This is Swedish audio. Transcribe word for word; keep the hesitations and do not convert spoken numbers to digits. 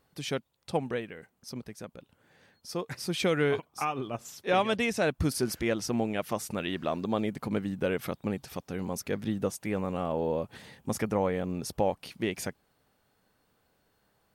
du kör Tomb Raider som ett exempel. Så, så kör du... alla spel. Ja, men det är så här pusselspel som många fastnar i ibland. Och man inte kommer vidare för att man inte fattar hur man ska vrida stenarna och man ska dra i en spak vid exakt